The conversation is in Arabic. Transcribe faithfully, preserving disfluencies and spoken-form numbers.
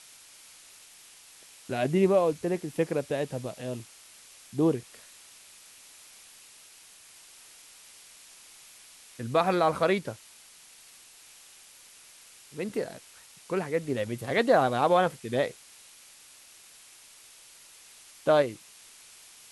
لا اديني بقى قلت لك الفكره بتاعتها بقى، يلا دورك. البحر اللي على الخريطه. بنتي كل الحاجات دي لعبتي، الحاجات دي انا بلعبها وانا في ابتدائي. طيب